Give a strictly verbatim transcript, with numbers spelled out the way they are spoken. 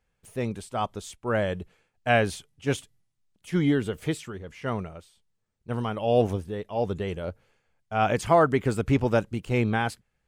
thing to stop the spread, as just two years of history have shown us. Never mind all the da- all the data. Uh, it's hard because the people that became mask